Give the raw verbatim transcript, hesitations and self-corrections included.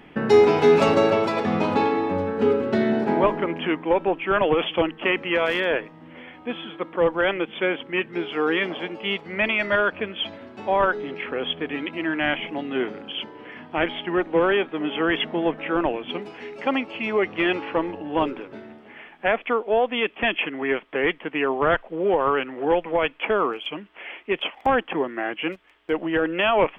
Welcome to Global Journalist on K B I A. This is the program that says Mid-Missourians, indeed many Americans, are interested in international news. I'm Stuart Lurie of the Missouri School of Journalism, coming to you again from London. After all the attention we have paid to the Iraq War and worldwide terrorism, it's hard to imagine that we are now